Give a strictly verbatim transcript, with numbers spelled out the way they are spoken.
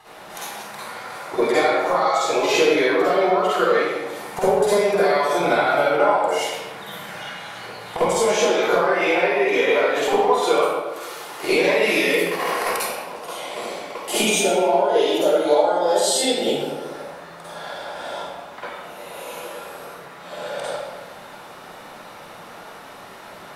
We cut across and we'll show you everything works great. fourteen thousand nine hundred dollars. I'm just going to show you the current N A D A. I just pulled this up. N A D A. Keystone R A, thirty R L S Sydney.